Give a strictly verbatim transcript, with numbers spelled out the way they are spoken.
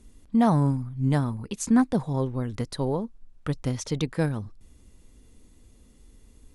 No, no, it's not the whole world at all, protested the girl.